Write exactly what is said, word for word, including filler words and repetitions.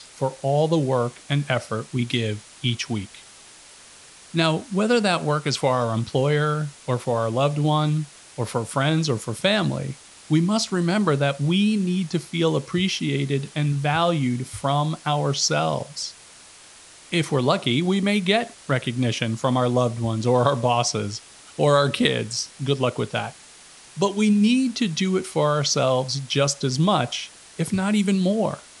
for all the work and effort we give each week. Now, whether that work is for our employer or for our loved one or for friends or for family, we must remember that we need to feel appreciated and valued from ourselves. If we're lucky, we may get recognition from our loved ones or our bosses or our kids. Good luck with that. But we need to do it for ourselves just as much, if not even more.